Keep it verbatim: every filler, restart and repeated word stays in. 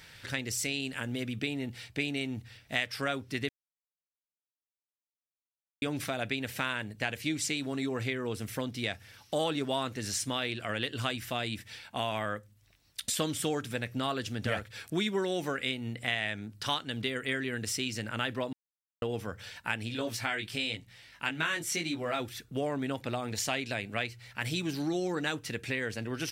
kind of scene, and maybe being in being in uh, throughout the young fella, being a fan, that if you see one of your heroes in front of you, all you want is a smile or a little high five or some sort of an acknowledgement. Yeah. We were over in um, Tottenham there earlier in the season, and I brought over, and he loves Harry Kane, and Man City were out warming up along the sideline, right, and he was roaring out to the players, and they were just